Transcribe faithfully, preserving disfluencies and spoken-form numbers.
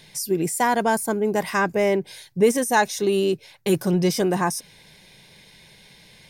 is really sad about something that happened. This is actually a condition that has